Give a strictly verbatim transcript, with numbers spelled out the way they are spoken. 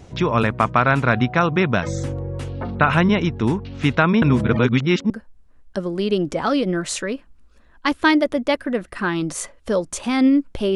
dipicu oleh paparan radikal bebas. Tak hanya itu, vitamin of a leading dahlia nursery, I find that the decorative kinds fill ten pages